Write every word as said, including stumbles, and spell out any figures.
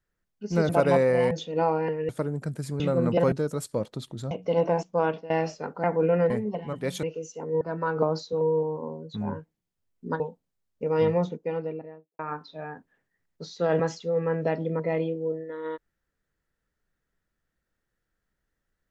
Forse No, si parla bene, fare, ce l'ho, eh, non è fare l'incantesimo di che là non è un po' di compiamo teletrasporto, scusa. il teletrasporto adesso, ancora quello non è, Eh, non riesce. è che siamo Gamagoso, Mm, cioè, ma mm, rimaniamo sul piano della realtà, cioè, posso al massimo mandargli magari un